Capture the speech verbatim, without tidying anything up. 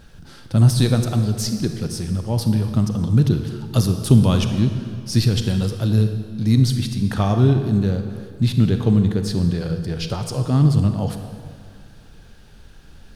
dann hast du ja ganz andere Ziele plötzlich und da brauchst du natürlich auch ganz andere Mittel. Also zum Beispiel sicherstellen, dass alle lebenswichtigen Kabel in der, nicht nur der Kommunikation der, der Staatsorgane, sondern auch